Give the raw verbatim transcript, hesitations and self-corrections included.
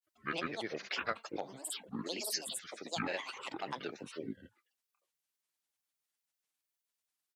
Many of the clones releases for the other band of